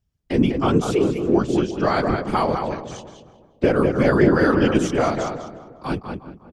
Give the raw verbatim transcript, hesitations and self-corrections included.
and the unseen forces driving politics that are very rarely discussed on